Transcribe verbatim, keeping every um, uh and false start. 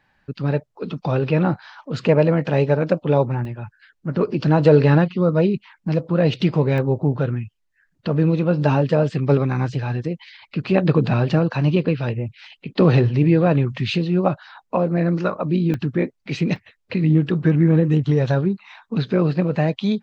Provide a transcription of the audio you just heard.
तो तुम्हारे को जो कॉल किया ना, उसके पहले मैं ट्राई कर रहा था पुलाव बनाने का, बट वो इतना जल गया ना कि वो भाई मतलब पूरा स्टिक हो गया है वो कुकर में. तो अभी मुझे बस दाल चावल सिंपल बनाना सिखा देते. क्योंकि यार देखो दाल चावल खाने के कई फायदे हैं. एक तो हेल्दी भी होगा, न्यूट्रिशियस भी होगा. और मैंने मतलब अभी यूट्यूब पे किसी ने यूट्यूब पर भी मैंने देख लिया था अभी. उस पे उसने बताया कि